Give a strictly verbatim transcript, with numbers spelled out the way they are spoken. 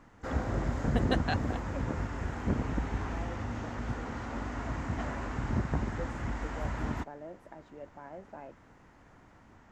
balance as you advised, like